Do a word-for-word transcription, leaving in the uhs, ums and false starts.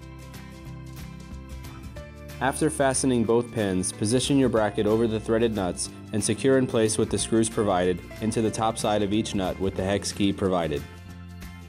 After fastening both pins, position your bracket over the threaded nuts and secure in place with the screws provided into the top side of each nut with the hex key provided.